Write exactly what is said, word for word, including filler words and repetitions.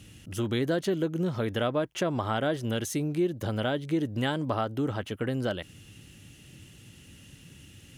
जुबैदाचें लग्न हैदराबादच्या महाराज नरसिंगीर धनराजगीर ज्ञान बहादूर हाचेकडेन जालें.